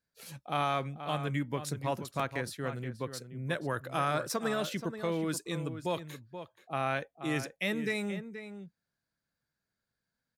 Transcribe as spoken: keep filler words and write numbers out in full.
um, on the New Books and Politics podcast here on the New Books Network. Uh, something else you propose in the book uh, is ending